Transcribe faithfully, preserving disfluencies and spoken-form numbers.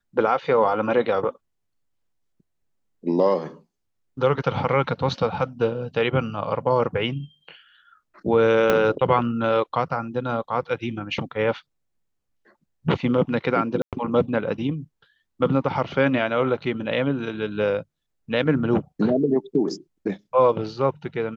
بالعافية وعلى ما رجع بقى. والله. درجة الحرارة كانت واصلة لحد تقريبا أربعة وأربعين. وطبعا قاعات عندنا قاعات قديمة مش مكيفة. في مبنى كده عندنا اسمه المبنى القديم. المبنى ده حرفيا يعني أقول لك إيه، من أيام ال- ال- ال- من أيام الملوك. نعمل هكسوس. اه بالظبط كده،